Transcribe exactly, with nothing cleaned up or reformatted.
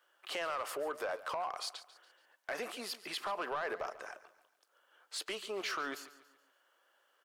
cannot afford that cost. I think he's, he's probably right about that. Speaking truth